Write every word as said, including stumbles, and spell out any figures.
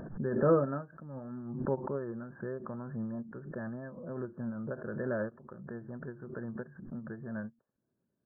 de todo, ¿no? Es como un poco de, no sé, conocimientos que han ido evolucionando a través de la época, entonces siempre es súper impresionante.